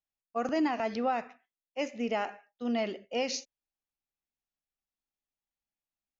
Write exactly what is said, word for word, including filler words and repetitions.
Ordenagailuak ez dira tunel estreiturik.